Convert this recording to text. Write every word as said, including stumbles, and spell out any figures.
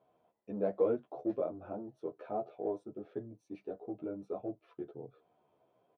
In der Goldgrube am Hang zur Karthause befindet sich der Koblenzer Hauptfriedhof.